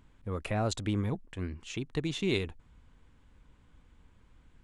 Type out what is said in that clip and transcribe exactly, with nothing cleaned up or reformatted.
There were cows to be milked and sheep to be sheared.